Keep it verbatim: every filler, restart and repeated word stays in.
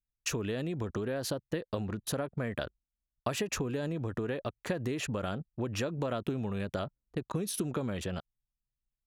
छोले आनी भटुरे आसात ते अमृतसराक मेळटात. अशे छोले आनी भटुरे अख्ख्या देशभरांत वो जगभरांतूय म्हणूं येता, ते खंयच तुमकां मेळचे नात.